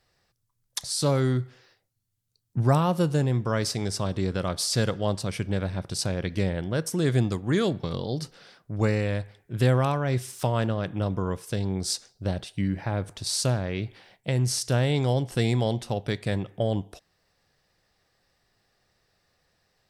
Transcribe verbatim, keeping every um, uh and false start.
So rather than embracing this idea that I've said it once, I should never have to say it again, let's live in the real world where there are a finite number of things that you have to say, and staying on theme, on topic, and on point